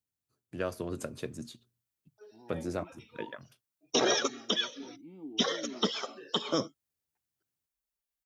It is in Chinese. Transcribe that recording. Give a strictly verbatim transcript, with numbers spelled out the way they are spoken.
比较说是展现自己，本质上是不太一样的。因为我